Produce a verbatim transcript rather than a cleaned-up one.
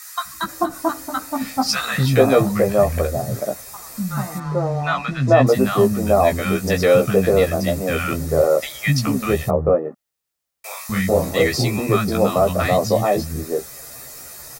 真的真要回来了。那我们就直接进到我们的那个这节课蛮难念的经的第一个桥段，也我们第一个新闻嘛，讲到说埃及人，